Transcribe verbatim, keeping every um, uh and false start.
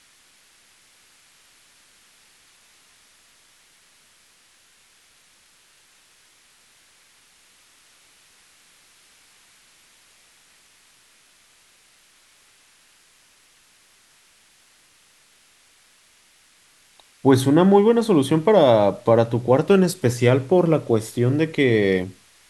Pues una muy buena solución para, para tu cuarto en especial por la cuestión de que